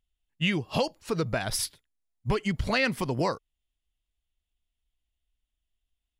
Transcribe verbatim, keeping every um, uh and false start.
You hope for the best, but you plan for the worst.